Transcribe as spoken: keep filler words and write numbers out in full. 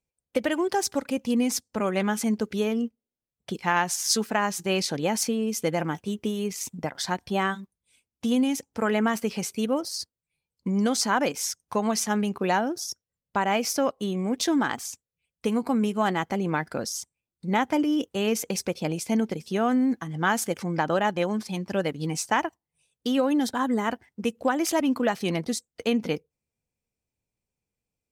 ¿Te preguntas por qué tienes problemas en tu piel? Quizás sufras de psoriasis, de dermatitis, de rosácea. ¿Tienes problemas digestivos? ¿No sabes cómo están vinculados? Para esto y mucho más, tengo conmigo a Natalie Marcos. Natalie es especialista en nutrición, además de fundadora de un centro de bienestar, y hoy nos va a hablar de cuál es la vinculación entre, entre